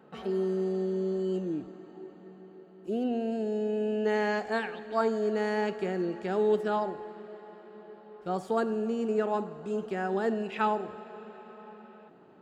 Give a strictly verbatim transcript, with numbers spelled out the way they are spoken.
إنا أعطيناك الكوثر فصل لربك وانحر